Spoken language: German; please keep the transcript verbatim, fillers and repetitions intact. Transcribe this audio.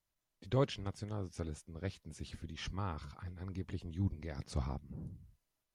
Die deutschen Nationalsozialisten rächten sich für die Schmach, einen angeblichen Juden geehrt zu haben.